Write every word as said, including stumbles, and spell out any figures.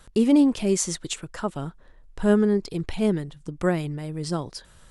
Even in cases which recover, permanent impairment of the brain may result.